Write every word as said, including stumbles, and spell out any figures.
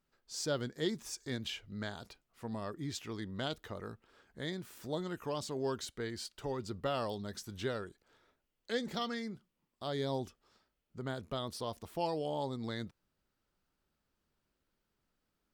seven eighths inch mat from our Easterly mat cutter and flung it across a workspace towards a barrel next to Jerry. "Incoming!" I yelled. The mat bounced off the far wall and landed